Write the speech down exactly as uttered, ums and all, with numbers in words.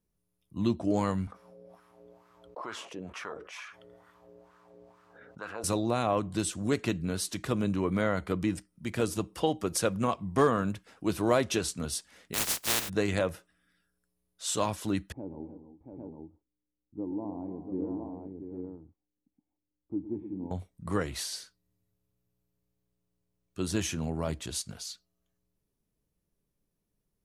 lukewarm Christian church that has allowed this wickedness to come into America because the pulpits have not burned with righteousness. Instead, they have softly peddled, peddled the lie of their, lie of their positional grace, positional righteousness.